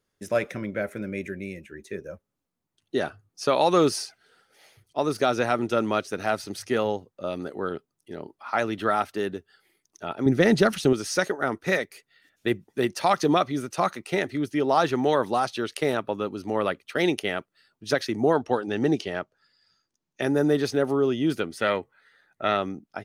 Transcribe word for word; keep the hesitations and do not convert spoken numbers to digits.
He's like coming back from the major knee injury too, though. Yeah. So all those, all those guys that haven't done much, that have some skill, um, that were, you know, highly drafted. Uh, I mean, Van Jefferson was a second round pick. They, they talked him up. He was the talk of camp. He was the Elijah Moore of last year's camp, although it was more like training camp, which is actually more important than mini camp. And then they just never really used him. So um, I,